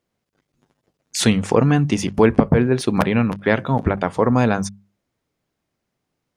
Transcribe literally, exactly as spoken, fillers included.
Su informe anticipó el papel del submarino nuclear como plataforma de lanzamiento.